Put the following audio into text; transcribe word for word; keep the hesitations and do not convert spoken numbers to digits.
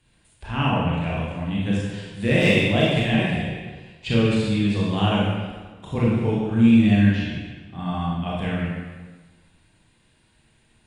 power in California because they, like Connecticut, chose to use a lot of quote-unquote green energy um, out there